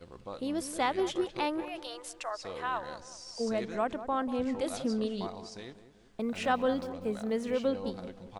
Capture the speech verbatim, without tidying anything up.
He was savagely angry against Torpenhow, who had brought upon him this humiliation, and troubled his miserable peace.